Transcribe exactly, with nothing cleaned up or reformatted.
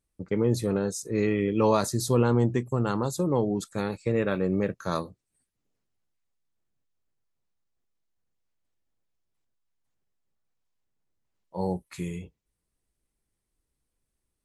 que mencionas, eh, ¿lo haces solamente con Amazon o busca en general el mercado? Ok.